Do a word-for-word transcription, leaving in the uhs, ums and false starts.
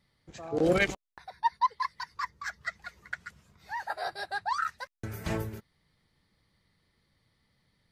โอ้ย